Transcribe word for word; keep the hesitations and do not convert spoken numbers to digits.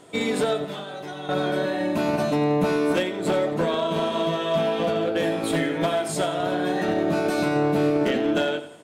of my life, things are brought into my sight.